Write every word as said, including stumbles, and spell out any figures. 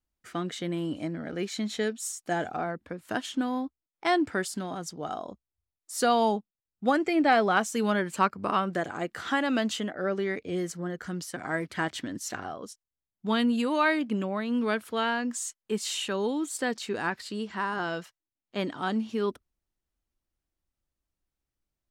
functioning in relationships that are professional and personal as well. So one thing that I lastly wanted to talk about that I kind of mentioned earlier is when it comes to our attachment styles. When you are ignoring red flags, it shows that you actually have an unhealed